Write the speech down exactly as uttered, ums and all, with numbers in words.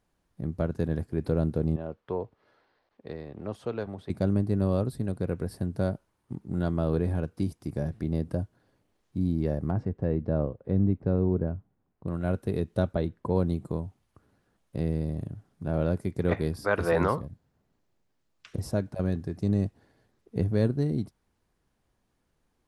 En parte, el escritor Antonin Artaud eh, no solo es musicalmente innovador, sino que representa una madurez artística de Spinetta y además está editado en dictadura, con un arte de tapa icónico. eh, la verdad que creo Es que es verde, esencial. ¿no? Exactamente, tiene, es verde y